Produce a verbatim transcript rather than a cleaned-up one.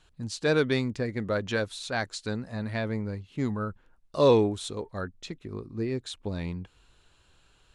instead of being taken by Jeff Saxton and having the humor oh so articulately explained.